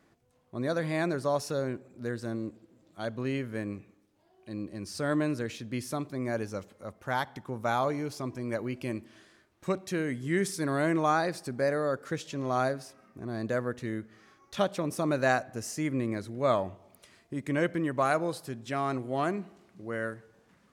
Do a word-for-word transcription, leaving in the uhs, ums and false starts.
On the other hand, there's also, there's an, I believe in, in, in sermons, there should be something that is of, of practical value, something that we can put to use in our own lives to better our Christian lives, and I endeavor to touch on some of that this evening as well. You can open your Bibles to John one, where